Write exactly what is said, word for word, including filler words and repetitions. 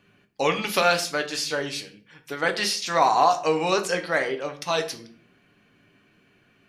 On first registration, the registrar awards a grade of Title